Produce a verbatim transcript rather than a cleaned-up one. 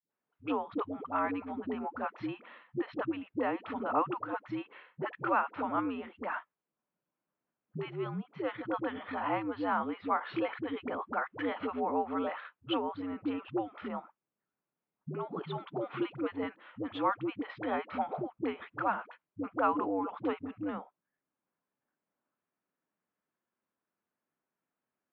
zoals de ontaarding van de democratie, de stabiliteit van de autocratie, het kwaad van Amerika. Dit wil niet zeggen dat er een geheime zaal is waar slechteriken elkaar treffen voor overleg, zoals in een James Bond film. Nog is ons conflict met hen een zwart-witte strijd van goed tegen kwaad, een koude oorlog twee punt nul.